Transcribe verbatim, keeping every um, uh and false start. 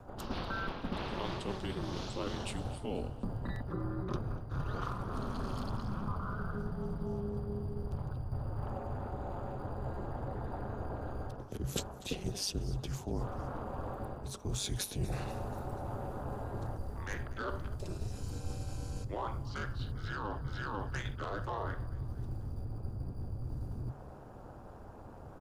Torpedo five two four. Fifteen seventy-four. Let's go sixteen. Make up. One six zero zero eight nine five.